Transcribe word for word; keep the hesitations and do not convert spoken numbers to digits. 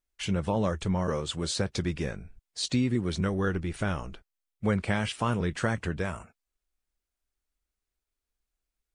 Of all our tomorrows was set to begin, Stevie was nowhere to be found. When Cash finally tracked her down,